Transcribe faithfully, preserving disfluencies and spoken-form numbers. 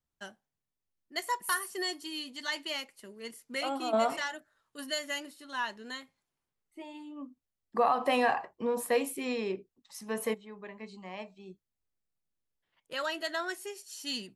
Nessa parte, né, de, de live action. Eles meio que Aham. deixaram os desenhos de lado, né? Sim. Igual tem, a- não sei se, se você viu Branca de Neve. Eu ainda não assisti,